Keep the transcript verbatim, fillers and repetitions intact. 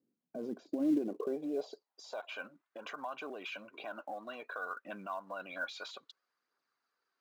As explained in a previous section, intermodulation can only occur in nonlinear systems.